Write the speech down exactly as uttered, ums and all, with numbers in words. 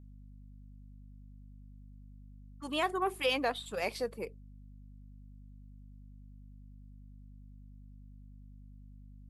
তুমি আর তোমার ফ্রেন্ড আসছো একসাথে?